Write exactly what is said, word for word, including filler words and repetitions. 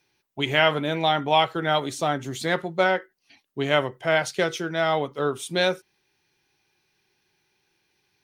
We have an inline blocker now. We signed Drew Sample back. We have a pass catcher now with Irv Smith.